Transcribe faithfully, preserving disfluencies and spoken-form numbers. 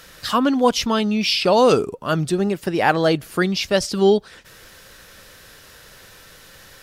come and watch my new show. I'm doing it for the Adelaide Fringe Festival.